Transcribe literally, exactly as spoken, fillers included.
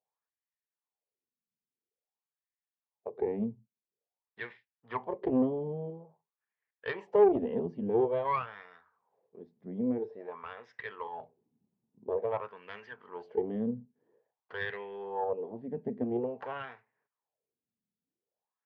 Ok. Yo, yo porque no. He visto videos y luego veo a streamers y demás que lo, valga la redundancia, pues lo streamean. Pero no, fíjate que a mí nunca,